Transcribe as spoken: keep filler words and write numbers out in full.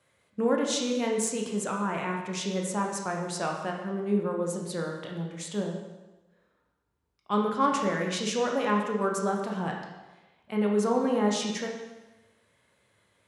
Nor did she again seek his eye after she had satisfied herself that her maneuver was observed and understood. On the contrary, she shortly afterwards left a hut, and it was only as she tripped